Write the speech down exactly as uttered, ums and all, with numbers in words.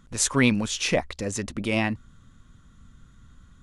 The scream was checked as it began.